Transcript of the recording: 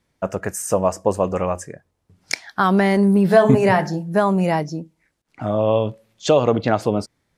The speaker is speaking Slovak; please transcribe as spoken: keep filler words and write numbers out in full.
na to, keď som vás pozval do relácie. Amen, my veľmi radi, veľmi radi. Čo robíte na Slovensku?